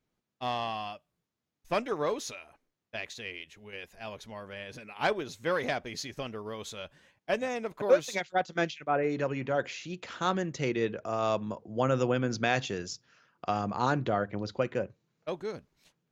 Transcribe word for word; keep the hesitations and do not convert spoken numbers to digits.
uh, Thunder Rosa backstage with Alex Marvez, and I was very happy to see Thunder Rosa. And then, of course, the thing I forgot to mention about A E W Dark, she commentated um, one of the women's matches um, on Dark and was quite good. Oh, good.